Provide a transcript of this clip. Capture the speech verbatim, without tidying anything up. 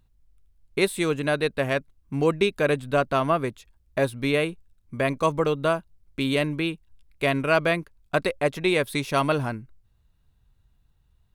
ਇਸ ਯੋਜਨਾ ਦੇ ਤਹਿਤ ਮੋਢੀ ਕਰਜਦਾਤਾਵਾਂ ਵਿੱਚ S B I, bank of Baroda, P N B, Canara bank ਅਤੇ ਐੱਚ ਡੀ ਐੱਫ ਸੀ ਸ਼ਾਮਲ ਹਨ।